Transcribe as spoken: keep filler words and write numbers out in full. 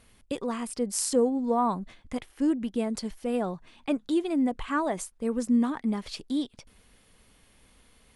It lasted so long that food began to fail, and even in the palace there was not enough to eat.